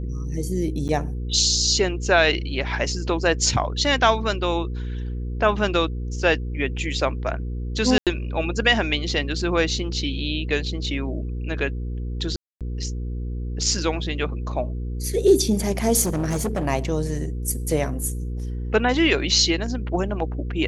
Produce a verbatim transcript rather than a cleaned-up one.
还是一样？现在也还是都在吵，现在大部分都大部分都在远距上班，就是我们这边很明显就是会星期一跟星期五那个就是市中心就很空。是疫情才开始的吗？还是本来就是这样子？本来就有一些，但是不会那么普遍。